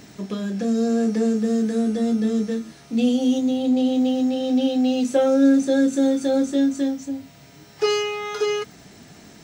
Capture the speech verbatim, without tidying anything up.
pa da da da da da da da ni ni ni ni ni ni ni sa sa sa sa sa sa sa